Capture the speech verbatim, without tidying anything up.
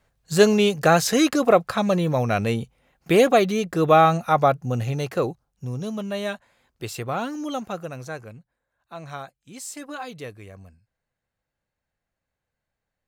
जोंनि गासै गोब्राब खामानि मावनानै बे बायदि गोबां आबाद मोनहैनायखौ नुनो मोन्नाया बेसेबां मुलाम्फा गोनां जागोन, आंहा इसेबो आइडिया गैयामोन!